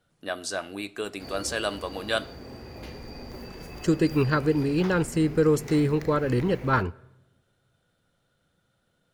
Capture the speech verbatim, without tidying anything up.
nhằm giảm nguy cơ tính toán sai lầm và ngộ nhận. Chủ tịch Hạ viện Mỹ Nancy Pelosi hôm qua đã đến Nhật Bản.